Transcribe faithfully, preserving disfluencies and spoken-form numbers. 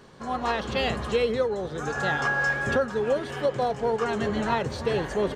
One last chance. Jay Hill rolls into town. Turns the worst football program in the United States.